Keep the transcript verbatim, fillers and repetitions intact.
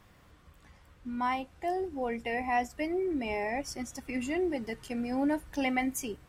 Michel Wolter has been mayor since the fusion with the commune of Clemency.